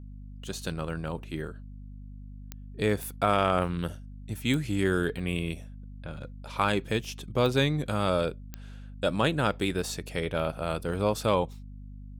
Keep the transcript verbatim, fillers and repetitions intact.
just another note here. If um if you hear any uh, high-pitched buzzing, uh, that might not be the cicada. Uh, there's also